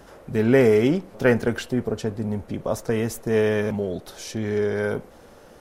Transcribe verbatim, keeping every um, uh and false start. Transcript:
de lei, trei virgulă șapte la sută din P I B. Asta este mult și